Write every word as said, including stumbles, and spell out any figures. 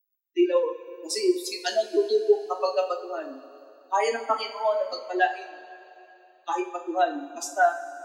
Tilaw, kasi si, anong tutubok kapag kapatuhan? Kaya ng Panginoon na pagpalain kahit patuhan. Basta